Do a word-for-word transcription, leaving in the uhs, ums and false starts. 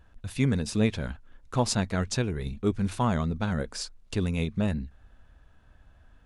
A few minutes later, Cossack artillery opened fire on the barracks, killing eight men.